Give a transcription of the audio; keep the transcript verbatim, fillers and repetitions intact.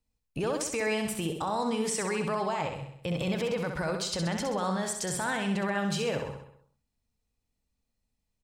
You'll experience the all-new Cerebral Way, an innovative approach to mental wellness designed around you.